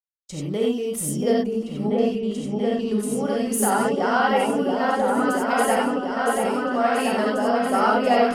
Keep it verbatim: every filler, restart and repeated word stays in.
ಚೆನ್ನೈಲಿ ಸೀರಲ್ಲಿ ಹೋಗಿ ಚೆನ್ನೈಲಿ ಮೂರು ದಿವಸ ಯಾರು ಮಾಡಿ ನಂಗೆ ಗಾಬರಿ ಆಯ್ತು.